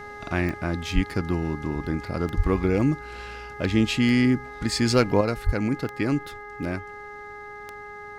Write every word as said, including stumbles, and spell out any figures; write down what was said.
a, a dica do, do, da entrada do programa, a gente precisa agora ficar muito atento, né?